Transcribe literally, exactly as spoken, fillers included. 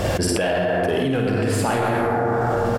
is that, you know, to decipher